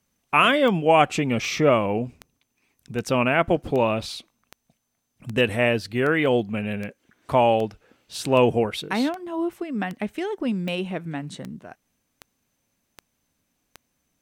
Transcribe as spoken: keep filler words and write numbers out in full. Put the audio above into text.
I am watching a show that's on Apple Plus that has Gary Oldman in it called Slow Horses. I don't know if we meant. I feel like we may have mentioned that.